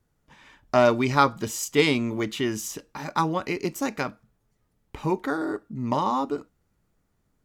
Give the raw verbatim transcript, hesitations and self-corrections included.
Uh, we have the Sting, which is I, I want. It's like a poker mob